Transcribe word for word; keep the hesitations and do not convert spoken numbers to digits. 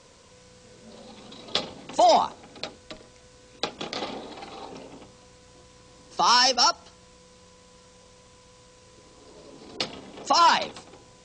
Four. Five up. Five.